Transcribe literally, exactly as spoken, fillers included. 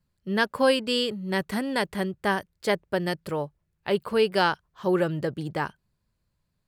ꯅꯈꯣꯏꯗꯤ ꯅꯊꯟ ꯅꯊꯟꯇ ꯆꯠꯄ ꯅꯠꯇ꯭ꯔꯣ ꯑꯩꯈꯣꯏꯒ ꯍꯧꯔꯝꯗꯕꯤꯗ꯫